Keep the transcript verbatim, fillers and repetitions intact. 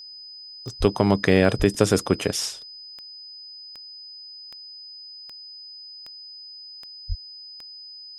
¿Tú como que artistas escuchas?